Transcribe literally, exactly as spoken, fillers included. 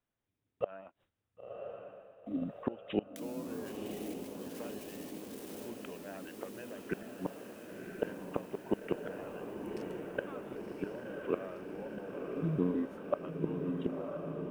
da un costruttore di fatti culturali. Per me l'alpinismo è un fatto culturale, è la fusione tra l'uomo e la natura.